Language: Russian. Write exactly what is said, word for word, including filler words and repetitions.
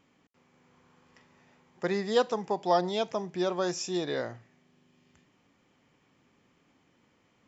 приветом по планетам первая серия